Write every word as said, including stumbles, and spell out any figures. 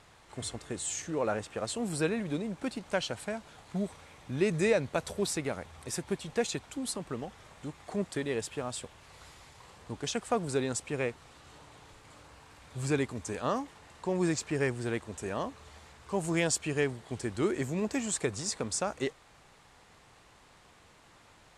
concentré sur la respiration, vous allez lui donner une petite tâche à faire pour l'aider à ne pas trop s'égarer. Et cette petite tâche, c'est tout simplement de compter les respirations. Donc à chaque fois que vous allez inspirer, vous allez compter un. Quand vous expirez, vous allez compter un. Quand vous réinspirez, vous comptez deux. Et vous montez jusqu'à dix comme ça. Et